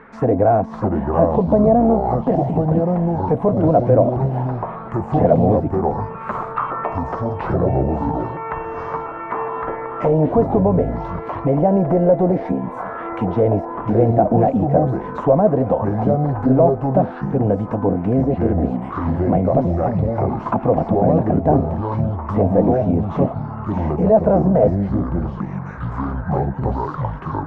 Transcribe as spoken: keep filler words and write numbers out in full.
Essere grassi accompagneranno per sempre. Per fortuna però c'è la musica. È in questo momento, negli anni dell'adolescenza, che Janice diventa una Icarus. Sua madre Dorothy lotta per una vita borghese per bene, ma in passato ha provato a fare la cantante, senza riuscirci, e le ha trasmesse